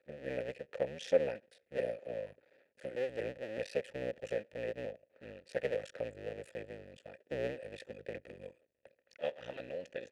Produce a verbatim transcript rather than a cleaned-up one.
man kan komme så langt med at forøge hjælpen med seks hundrede procent på nitten år, mm. så kan det også komme videre ved frivillighedens vej, uden at vi skal uddele bøder. Og har man nogen